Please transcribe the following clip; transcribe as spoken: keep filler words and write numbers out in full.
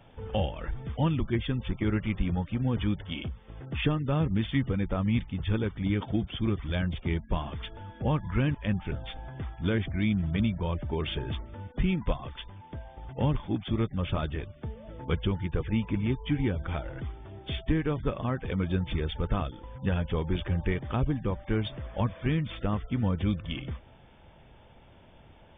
और on location security टीमों की मौजूदगी। शानदार मिस्री फन तामीर की झलक लिए खूबसूरत लैंडस्केप पार्क्स और grand entrance, lush green mini golf courses, theme parks और खूबसूरत मसाजिद। बच्चों की तफरीह के लिए चिड़ियाघर, state of the art emergency अस्पताल जहां चौबीस घंटे काबिल डॉक्टर्स और ट्रेन्ड स्टाफ की मौजूदगी।